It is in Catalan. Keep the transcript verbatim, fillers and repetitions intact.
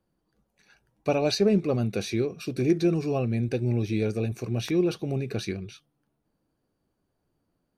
Per a la seva implementació s'utilitzen usualment tecnologies de la informació i les comunicacions.